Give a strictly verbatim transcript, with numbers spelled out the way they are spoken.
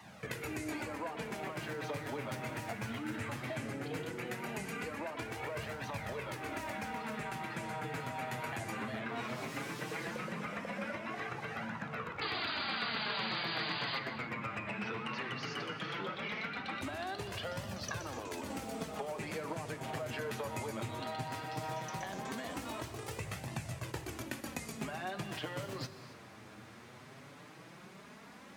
Man turns